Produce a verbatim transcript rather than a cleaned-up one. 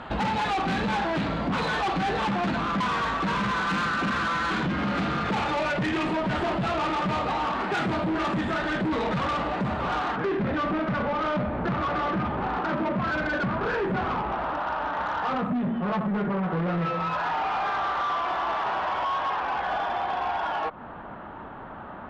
Ahora sí me pueden apoyarme.